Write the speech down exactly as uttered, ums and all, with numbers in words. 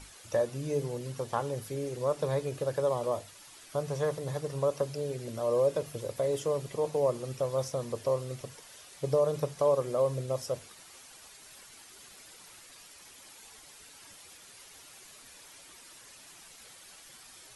تقدير وان انت تتعلم فيه، المرتب هيجي كده كده مع الوقت. فانت شايف ان حته المرتب دي من اولوياتك في, في اي شغل بتروحه، ولا انت مثلا بتطور ان انت بتدور انت تطور الاول من نفسك؟